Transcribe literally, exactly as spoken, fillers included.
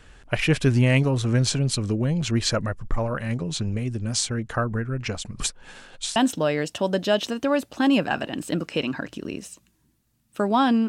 I shifted the angles of incidence of the wings, reset my propeller angles, and made the necessary carburetor adjustments. Defense lawyers told the judge that there was plenty of evidence implicating Hercules. For one,